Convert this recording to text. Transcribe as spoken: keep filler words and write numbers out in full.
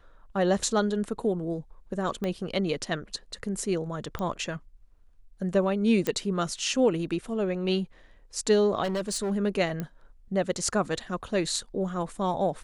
I left London for Cornwall without making any attempt to conceal my departure, and though I knew that he must surely be following me, still I never saw him again, never discovered how close or how far off